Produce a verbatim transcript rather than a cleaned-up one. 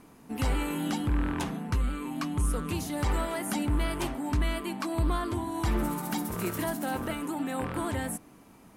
Só que chegou esse médico, médico maluco, que trata bem do meu coração.